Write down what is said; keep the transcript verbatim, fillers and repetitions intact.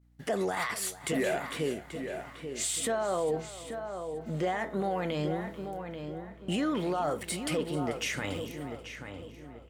the last to yeah. yeah. So, so that morning, that morning, you loved taking the train.